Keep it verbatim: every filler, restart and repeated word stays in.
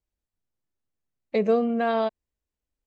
え、どんな、